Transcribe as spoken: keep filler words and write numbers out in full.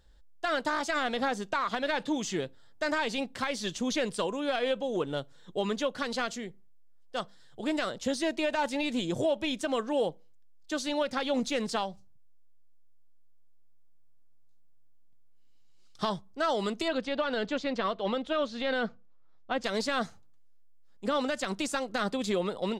当然，他现在还没开始大，还没开始吐血，但他已经开始出现走路越来越不稳了。我们就看下去。对，我跟你讲，全世界第二大经济体货币这么弱，就是因为他用剑招。好，那我们第二个阶段呢，就先讲到我们最后时间呢，来讲一下。你看我们在讲第三，啊，对不起，我们我们